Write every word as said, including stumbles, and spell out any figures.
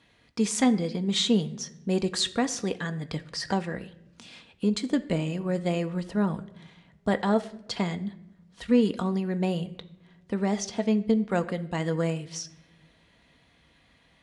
descended in machines made expressly on the Discovery into the bay where they were thrown, but of ten, three only remained, the rest having been broken by the waves.